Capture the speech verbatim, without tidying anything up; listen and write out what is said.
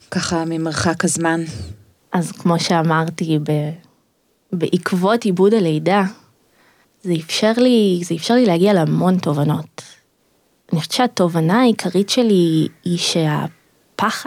ככה ממרחק הזמן? אז כמו שאמרתי, ב... בעקבות עיבוד הלידה, זה אפשר לי, זה אפשר לי להגיע להמון תובנות. אני חושבת שהתובנה העיקרית שלי היא שהפחד